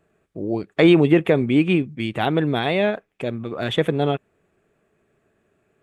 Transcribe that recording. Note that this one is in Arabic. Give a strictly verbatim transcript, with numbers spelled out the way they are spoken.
واي مدير كان بيجي بيتعامل معايا كان بيبقى شايف ان انا